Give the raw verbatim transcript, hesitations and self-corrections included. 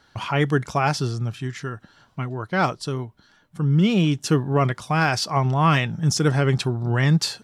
hybrid classes in the future might work out. So for me to run a class online, instead of having to rent